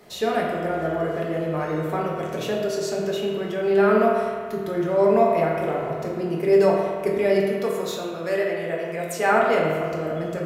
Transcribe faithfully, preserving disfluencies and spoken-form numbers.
Passione e con grande amore per gli animali, lo fanno per trecentosessantacinque giorni l'anno, tutto il giorno e anche la notte, quindi credo che prima di tutto fosse un dovere venire a ringraziarli e l'ho fatto veramente